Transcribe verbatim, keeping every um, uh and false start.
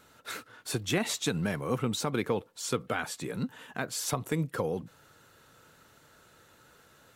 Suggestion memo from somebody called Sebastian at something called...